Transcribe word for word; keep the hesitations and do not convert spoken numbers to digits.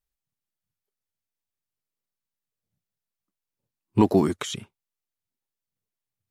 Luku yksi.